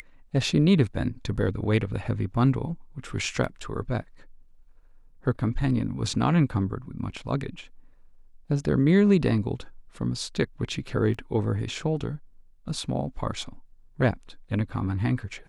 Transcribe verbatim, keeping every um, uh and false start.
as she need have been to bear the weight of the heavy bundle which was strapped to her back. Her companion was not encumbered with much luggage, as there merely dangled from a stick which he carried over his shoulder a small parcel, wrapped in a common handkerchief.